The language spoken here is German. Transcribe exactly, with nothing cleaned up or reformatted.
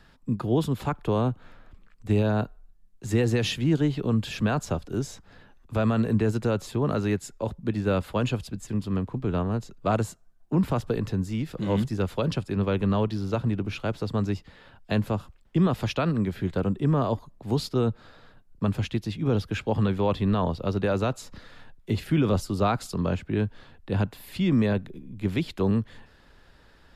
einen großen Faktor, der sehr, sehr schwierig und schmerzhaft ist, weil man in der Situation, also jetzt auch bei dieser Freundschaftsbeziehung zu meinem Kumpel damals, war das unfassbar intensiv mhm. auf dieser Freundschaftsebene, weil genau diese Sachen, die du beschreibst, dass man sich einfach immer verstanden gefühlt hat und immer auch wusste, man versteht sich über das gesprochene Wort hinaus. Also der Ersatz, ich fühle, was du sagst zum Beispiel, der hat viel mehr Gewichtung.